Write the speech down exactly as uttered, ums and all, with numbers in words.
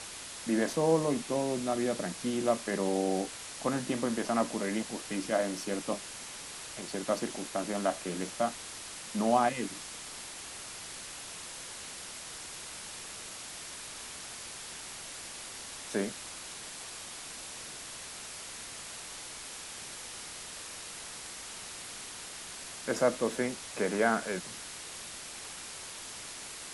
Vive solo y todo, una vida tranquila, pero con el tiempo empiezan a ocurrir injusticias en, ciertos, en ciertas circunstancias en las que él está, no a él. Sí, exacto, sí. Quería, eh,